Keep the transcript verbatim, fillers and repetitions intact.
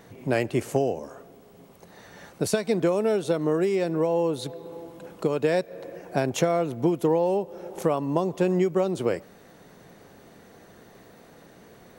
ninety-four. The second donors are Marie and Rose Godet and Charles Boudreau from Moncton, New Brunswick.